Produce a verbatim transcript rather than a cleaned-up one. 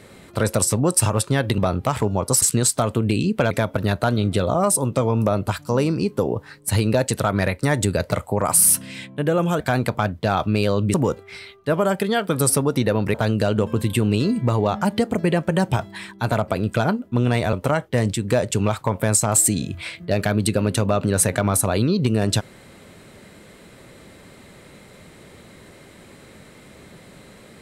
Trace tersebut seharusnya dibantah rumor tersebut. News Star Today pada pernyataan yang jelas untuk membantah klaim itu, sehingga citra mereknya juga terkuras. Dan dalam hal kan kepada mail tersebut, dan pada akhirnya aktor tersebut tidak memberi tanggal dua puluh tujuh Mei bahwa ada perbedaan pendapat antara pengiklan mengenai alam truk dan juga jumlah kompensasi. Dan kami juga mencoba menyelesaikan masalah ini dengan cara